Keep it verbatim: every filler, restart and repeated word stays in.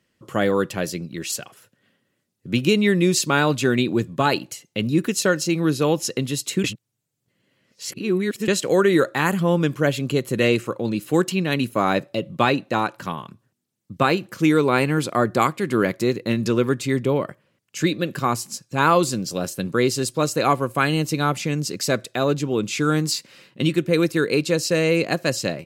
prioritizing yourself. Begin your new smile journey with Byte, and you could start seeing results in just two days. Just order your at-home impression kit today for only fourteen ninety-five at byte dot com. Byte clear liners are doctor-directed and delivered to your door. Treatment costs thousands less than braces, plus they offer financing options, accept eligible insurance, and you could pay with your H S A, F S A.